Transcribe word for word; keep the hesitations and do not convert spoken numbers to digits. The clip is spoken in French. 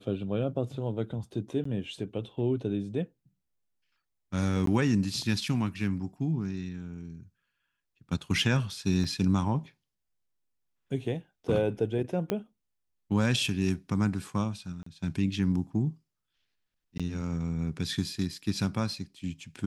Enfin, j'aimerais bien partir en vacances cet été, mais je sais pas trop où. T'as des idées? Euh, ouais, il y a une destination moi que j'aime beaucoup et euh, qui est pas trop chère, c'est c'est le Maroc. Ok. Voilà. T'as t'as déjà été un peu? Ouais, je suis allé pas mal de fois. C'est un, c'est un pays que j'aime beaucoup et euh, parce que c'est ce qui est sympa, c'est que tu, tu peux